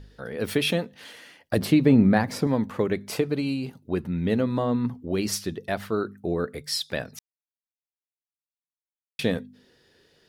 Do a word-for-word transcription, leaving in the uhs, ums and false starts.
Efficient, achieving maximum productivity with minimum wasted effort or expense. Efficient,